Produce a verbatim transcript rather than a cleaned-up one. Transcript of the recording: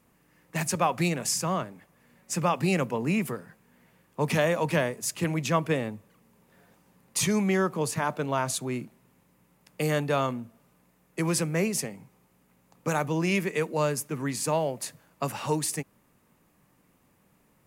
That's about being a son. It's about being a believer. Okay, okay, can we jump in? Two miracles happened last week, and um, it was amazing, but I believe it was the result of hosting.